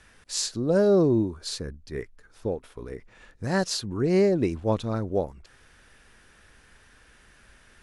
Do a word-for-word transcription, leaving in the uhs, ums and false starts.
"Slow," said Dick thoughtfully. "That's really what I want."